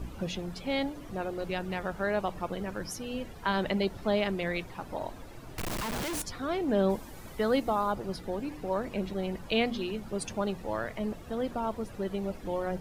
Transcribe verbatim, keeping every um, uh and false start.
Pushing Tin, another movie I've never heard of, I'll probably never see, um, and they play a married couple. At this time, though, Billy Bob was forty-four, Angeline, Angie was twenty-four, and Billy Bob was living with Laura